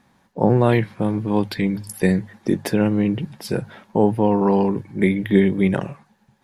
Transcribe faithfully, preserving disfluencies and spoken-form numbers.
Online fan voting then determined the overall league winner.